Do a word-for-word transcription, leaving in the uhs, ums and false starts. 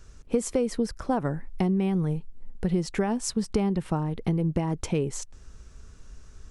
His face was clever and manly, but his dress was dandified and in bad taste.